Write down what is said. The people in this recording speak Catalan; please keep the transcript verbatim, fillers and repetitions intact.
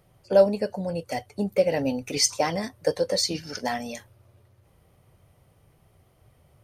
La única comunitat íntegrament cristiana de tota Cisjordània.